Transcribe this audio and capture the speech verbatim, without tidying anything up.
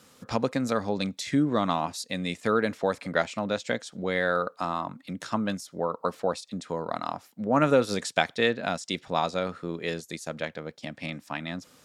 Republicans are holding two runoffs in the third and fourth congressional districts where um, incumbents were, were forced into a runoff. One of those was expected. Uh, Steve Palazzo, who is the subject of a campaign finance